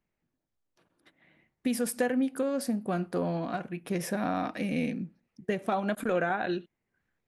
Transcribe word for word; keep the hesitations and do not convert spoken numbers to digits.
Pisos térmicos en cuanto a riqueza eh, de fauna floral.